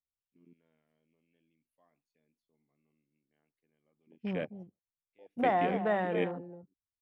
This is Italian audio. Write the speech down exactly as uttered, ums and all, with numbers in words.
non, non nell'infanzia, insomma, non neanche nell'adolescenza. Mm. Beh, è bello.